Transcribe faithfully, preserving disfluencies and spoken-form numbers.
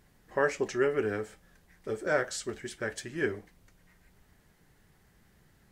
partial derivative of x with respect to u.